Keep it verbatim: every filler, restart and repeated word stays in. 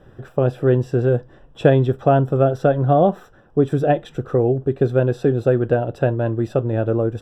Sacrifice, for instance, a change of plan for that second half, which was extra cruel because then as soon as they were down to ten men, we suddenly had a load of